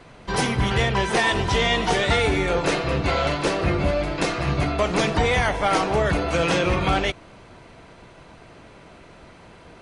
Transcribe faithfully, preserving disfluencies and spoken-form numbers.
T V dinners and ginger ale. But when Pierre found work, the little money